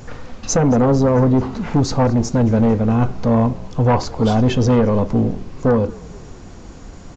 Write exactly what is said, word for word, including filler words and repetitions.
Szemben azzal, hogy itt húsz-harminc-negyven éven át a, a vaszkuláris, az ér alapú volt